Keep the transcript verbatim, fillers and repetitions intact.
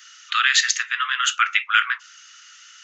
Este fenómeno es particularmente